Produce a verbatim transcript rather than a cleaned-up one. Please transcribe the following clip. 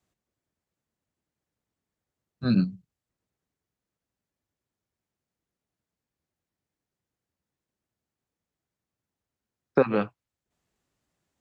Hı. Tabii.